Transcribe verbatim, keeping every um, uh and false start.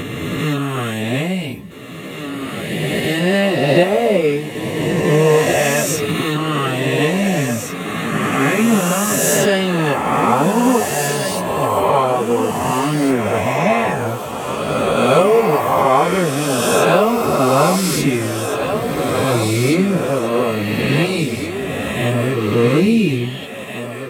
Hey. Hey. That's my ass. I'm not saying that I will ask Father on your behalf. Oh, Father himself loves you. You love me. And believe.